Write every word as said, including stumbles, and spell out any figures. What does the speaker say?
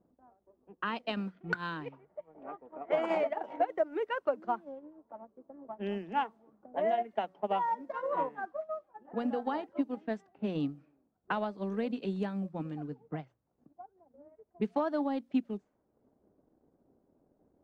I am mine. Eh, dah mereka kau. Hmm, nah, anda ni tak apa. When the white people first came, I was already a young woman with breasts. Before the white people